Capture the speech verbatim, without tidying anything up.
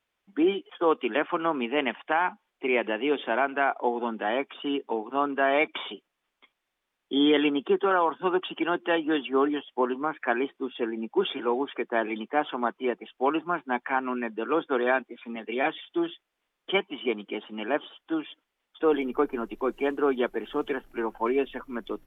μπει στο τηλέφωνο μηδέν επτά τριάντα δύο σαράντα ογδόντα έξι ογδόντα έξι. Η ελληνική τώρα Ορθόδοξη Κοινότητα Άγιος Γεώργιος της πόλης μας καλεί στους ελληνικούς συλλόγους και τα ελληνικά σωματεία της πόλης μας να κάνουν εντελώς δωρεάν τις συνεδριάσεις τους και τις γενικές συνελεύσεις τους στο Ελληνικό Κοινοτικό Κέντρο. Για περισσότερες πληροφορίες έχουμε το